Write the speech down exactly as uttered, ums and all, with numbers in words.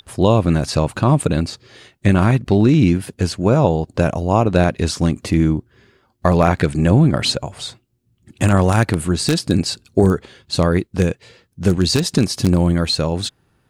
love and that self-confidence. And I believe as well that a lot of that is linked to our lack of knowing ourselves and our lack of resistance, or sorry, the the resistance to knowing ourselves